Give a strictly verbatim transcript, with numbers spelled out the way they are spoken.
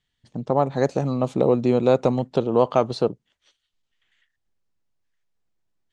لكن طبعا الحاجات اللي احنا قلناها في الأول دي لا تمت للواقع بصلة.